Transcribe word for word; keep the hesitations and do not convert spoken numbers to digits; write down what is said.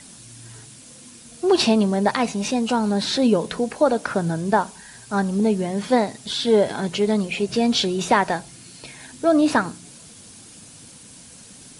目前你们的爱情现状呢是有突破的可能的啊，你们的缘分是呃值得你去坚持一下的。若你想